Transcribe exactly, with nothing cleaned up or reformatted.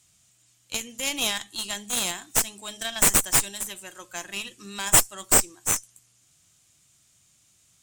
En Denia y Gandía se encuentran las estaciones de ferrocarril más próximas.